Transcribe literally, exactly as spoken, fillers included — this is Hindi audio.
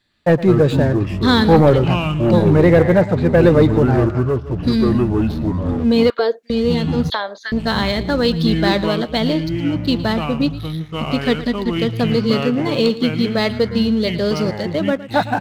रहती दशा है हाँ, वो मॉडल हाँ, तो मेरे घर पे ना सबसे पहले वही फोन आया था। सबसे पहले वही फोन आया मेरे पास मेरे यहाँ तो सैमसंग का आया था वही कीपैड वाला। पहले वो कीपैड पे भी खटखट खटखट सब लिख लेते थे ना, एक ही कीपैड पे तीन लेटर्स होते थे बट